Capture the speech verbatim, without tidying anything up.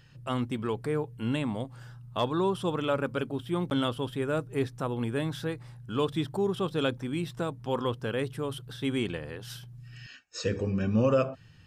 antibloqueo Nemo habló sobre la repercusión en la sociedad estadounidense los discursos del activista por los derechos civiles. Se conmemora